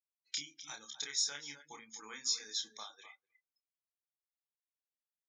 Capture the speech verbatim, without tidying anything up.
Kiki a los tres años por influencia de su padre.